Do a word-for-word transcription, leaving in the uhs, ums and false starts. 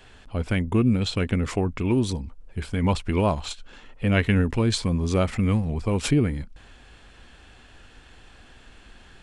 I thank goodness I can afford to lose them, if they must be lost, and I can replace them this afternoon without feeling it.